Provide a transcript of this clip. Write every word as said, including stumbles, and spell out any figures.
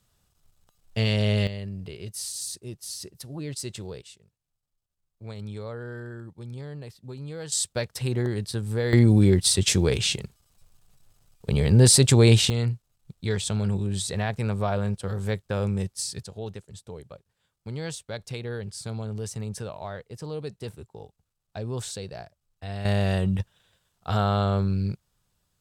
and it's it's it's a weird situation when you're when you're next when you're a spectator. It's a very weird situation when you're in this situation. You're someone who's enacting the violence or a victim. It's it's a whole different story. But when you're a spectator and someone listening to the art, it's a little bit difficult. I will say that. And um